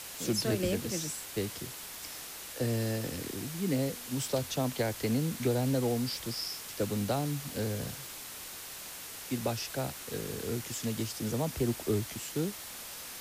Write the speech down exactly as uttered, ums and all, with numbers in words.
söyleyebiliriz. Peki. Ee, yine Vuslat Çamkerte'nin Görenler Olmuştur kitabından e, bir başka e, öyküsüne geçtiğim zaman Peruk öyküsü.